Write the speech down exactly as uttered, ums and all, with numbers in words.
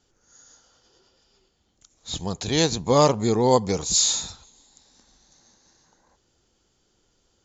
смотреть барби робертс